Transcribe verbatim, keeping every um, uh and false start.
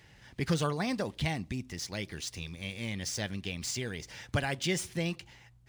because Orlando can beat this Lakers team in, in a seven-game series. But I just think